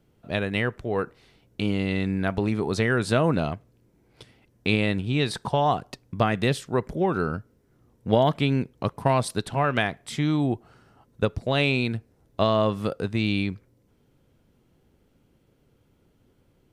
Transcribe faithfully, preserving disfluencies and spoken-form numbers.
at an airport in, I believe it was Arizona, and he is caught by this reporter walking across the tarmac to the plane of the